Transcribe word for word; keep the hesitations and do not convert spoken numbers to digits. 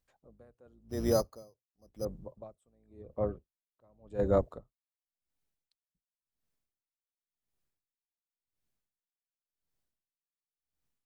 बेहतर देवी आपका मतलब ब- बात सुनेंगे और काम हो जाएगा आपका।